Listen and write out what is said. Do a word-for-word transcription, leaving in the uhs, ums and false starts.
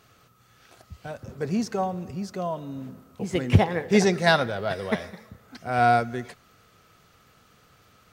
Uh, but he's gone, he's gone... He's I mean, in Canada. He's in Canada, by the way. uh, because